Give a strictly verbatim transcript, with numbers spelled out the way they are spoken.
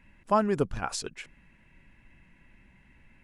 Find me the passage.